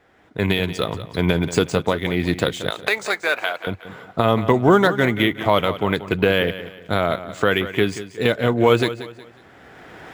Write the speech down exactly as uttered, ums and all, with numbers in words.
in the end zone, and then it sets up like an easy touchdown. Things like that happen. Um, but we're not going to get caught up on it today, uh, Freddie, because it, it was it.